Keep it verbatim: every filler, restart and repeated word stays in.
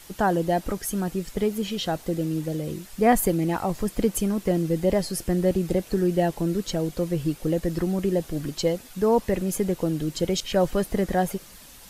totală de aproximativ treizeci și șapte de mii de lei. De asemenea, au fost reținute în vederea suspendării dreptului de a conduce autovehicule pe drumurile publice două permise de conducere și au fost retrase